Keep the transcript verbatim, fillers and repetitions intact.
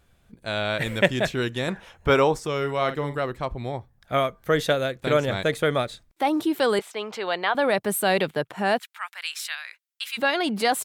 uh, in the future again, but also uh, go and grab a couple more. All right, appreciate that. Good Thanks, on you. Mate. Thanks very much. Thank you for listening to another episode of the Perth Property Show. If you've only just